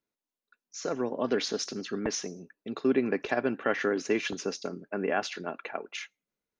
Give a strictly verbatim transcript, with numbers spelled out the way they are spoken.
Several other systems were missing, including the cabin pressurization system and the astronaut couch.